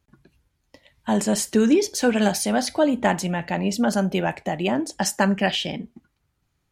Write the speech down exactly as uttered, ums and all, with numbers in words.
Els estudis sobre les seves qualitats i mecanismes antibacterians estan creixent.